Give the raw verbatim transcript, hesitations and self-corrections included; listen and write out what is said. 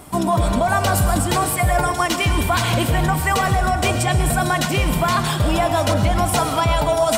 Mbola maswanzi no selelo mandiva. Ife no fe walelo dijamisa madiva. Uyaga kudeno samvaya go